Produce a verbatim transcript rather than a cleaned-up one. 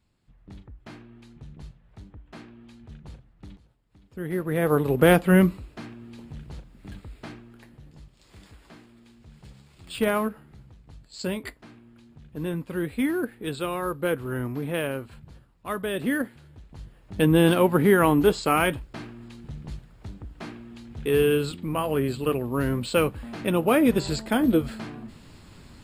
Through here we have our little bathroom, shower, sink, and then through here is our bedroom. We have our bed here, and then over here on this side is Molly's little room. So in a way this is kind of